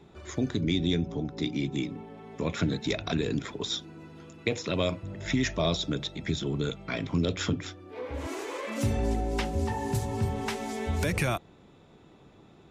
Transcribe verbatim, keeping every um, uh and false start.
funkemedien punkt de gehen. Dort findet ihr alle Infos. Jetzt aber viel Spaß mit Episode hundertfünf. Bäcker